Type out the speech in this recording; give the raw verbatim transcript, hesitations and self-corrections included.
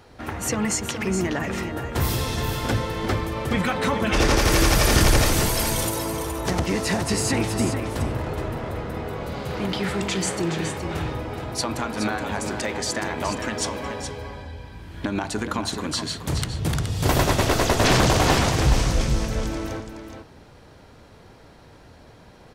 It's the only thing keeping me alive. We've got company. Now get her to safety. Thank you for trusting me. Sometimes a man has to take a stand on principle, no matter the consequences.